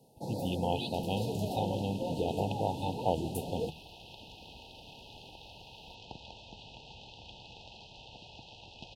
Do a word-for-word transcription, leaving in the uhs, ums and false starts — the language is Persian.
که بیمار شوند می‌توانند دیگران را هم آلوده کنند.